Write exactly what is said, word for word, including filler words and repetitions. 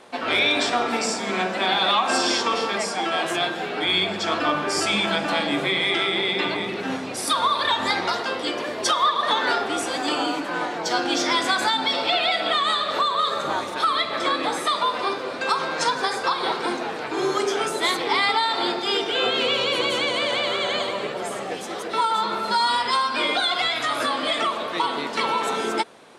Nincs, aki születel, az sose születel, még csak a szíve teli vég. Szóra nem adok itt, csókolom bizonyít, csak is ez az, ami én rám hat. Hagyjad a szavakat, add csak az ajakat, úgy hiszem el, amit ígérsz. Ha valami van, egy az, ami roppant jó.